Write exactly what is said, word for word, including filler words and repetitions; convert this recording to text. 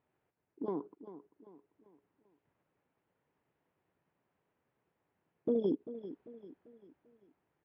응, 응, 응, 응, 응, 응, 응, 응, 응.